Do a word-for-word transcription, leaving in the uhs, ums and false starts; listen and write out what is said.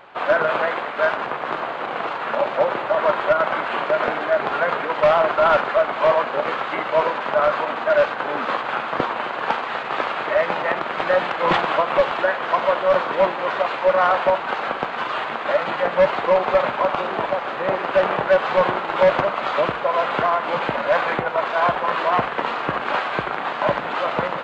veramente non posso passare il reflesso guarda al volo dove si volontà con ciascuno e nell'intelletto un fotofleck Commodore volto sapporato e nell'ottobre fatto un passeggio e il referungo sotto la sago e la casa là